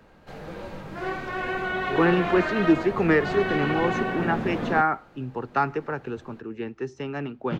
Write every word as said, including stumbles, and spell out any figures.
Con el impuesto de industria y comercio tenemos una fecha importante para que los contribuyentes tengan en cuenta.